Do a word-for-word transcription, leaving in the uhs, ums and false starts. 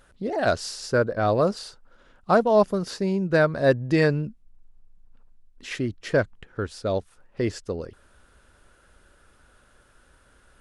"Yes," said Alice. "I've often seen them at din—" She checked herself hastily.